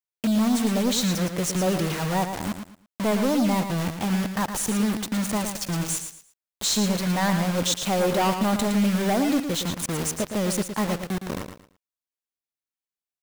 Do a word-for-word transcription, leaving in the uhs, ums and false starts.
In one's relations with this lady, however, there were never any absolute necessities. She had a manner which carried off not only her own deficiencies but those of other people.